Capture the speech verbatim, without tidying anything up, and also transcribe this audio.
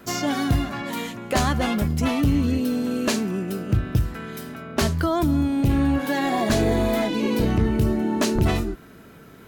Cada matí a Com Ràdio.